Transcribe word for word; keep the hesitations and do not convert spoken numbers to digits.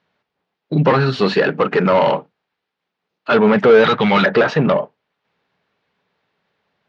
Un proceso social, porque no, al momento de dar como la clase, no.